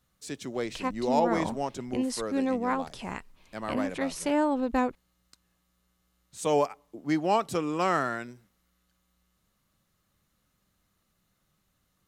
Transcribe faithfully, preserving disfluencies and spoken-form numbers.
situation. Captain you always Rowe, want to move in the further schooner in your Wildcat, life. Am I and right after about a sail that? Of about... So we want to learn